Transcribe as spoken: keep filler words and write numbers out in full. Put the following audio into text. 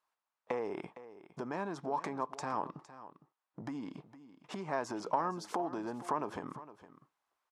A. The man is walking uptown. B. He has his arms folded in front of him.